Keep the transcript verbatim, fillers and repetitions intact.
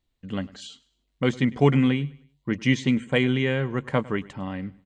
links. Most importantly, reducing failure recovery time